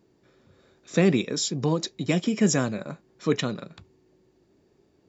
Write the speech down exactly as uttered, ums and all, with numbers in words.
Thaddeus bought Yakikazana for Chana.